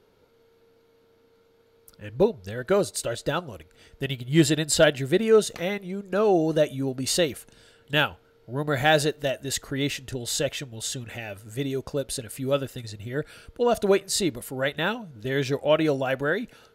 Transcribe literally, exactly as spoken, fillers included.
And boom, there it goes. It starts downloading. Then you can use it inside your videos, and you know that you will be safe. Now, rumor has it that this creation tools section will soon have video clips and a few other things in here. But we'll have to wait and see. But for right now, there's your audio library.